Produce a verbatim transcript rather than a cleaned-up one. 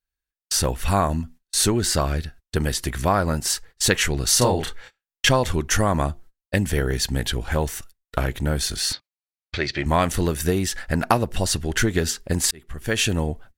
self-harm, suicide, domestic violence, sexual assault, childhood trauma, and various mental health diagnoses. Please be mindful of these and other possible triggers and seek professional